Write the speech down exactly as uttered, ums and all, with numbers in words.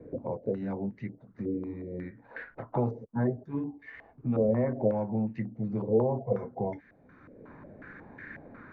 ou têm algum tipo de preconceito, não é? Com algum tipo de roupa, com